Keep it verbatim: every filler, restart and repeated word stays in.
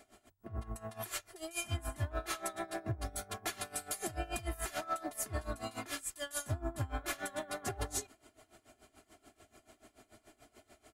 Please don't, please don't tell me to stop.